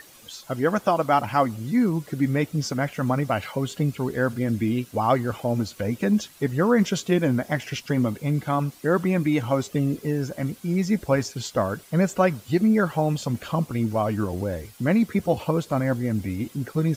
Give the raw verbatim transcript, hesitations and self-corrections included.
Have you ever thought about how you could be making some extra money by hosting through Airbnb while your home is vacant? If you're interested in an extra stream of income, Airbnb hosting is an easy place to start, and it's like giving your home some company while you're away. Many people host on Airbnb, including